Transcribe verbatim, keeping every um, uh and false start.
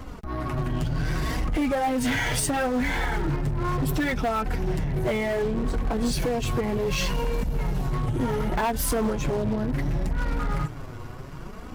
Hey guys, so it's three o'clock and I just finished Spanish. I have so much homework.